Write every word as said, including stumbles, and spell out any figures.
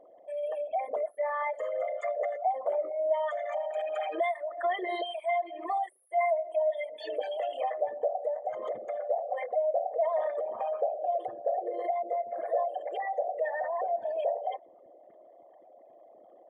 أنا زعل أولع ما هو كل همه السكردية ودلع يا كل أنا اتغيرت عليك